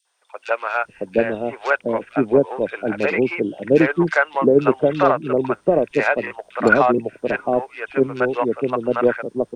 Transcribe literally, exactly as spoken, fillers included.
قدمها قدمها في فويتكوف المبعوث الامريكي، لانه كان من المفترض لهذه المقترحات انه يتم مد وقف اطلاق